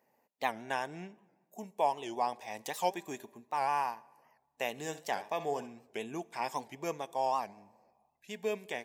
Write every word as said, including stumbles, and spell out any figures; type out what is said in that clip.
ดังนั้นคุณปองเลยวางแผนจะเข้าไปคุยกับคุณป้าแต่เนื่องจากป้ามนเป็นลูกค้าของพี่เบิ้มมาก่อนพี่เบิ้มแก